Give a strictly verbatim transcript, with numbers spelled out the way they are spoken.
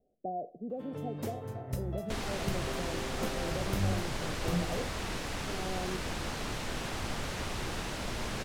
but he doesn't quite get there, and he doesn't quite understand, he doesn't quite understand life, and